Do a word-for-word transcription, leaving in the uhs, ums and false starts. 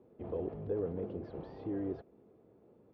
People, they were making some serious